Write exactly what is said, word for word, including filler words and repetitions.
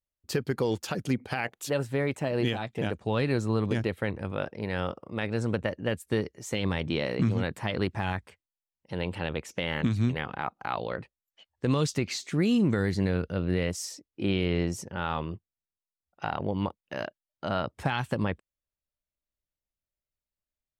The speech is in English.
typical tightly packed. That was very tightly yeah, packed and yeah. deployed. It was a little bit yeah. different of a, you know, mechanism, but that that's the same idea. Mm-hmm. You want to tightly pack and then kind of expand, mm-hmm. you know, out, outward. The most extreme version of, of this is um, uh, well, my, uh, a path that my